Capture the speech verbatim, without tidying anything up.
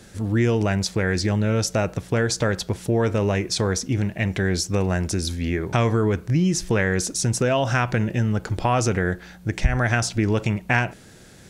real lens flares, you'll notice that the flare starts before the light source even enters the lens's view. However, with these flares, since they all happen in the compositor, the camera has to be looking at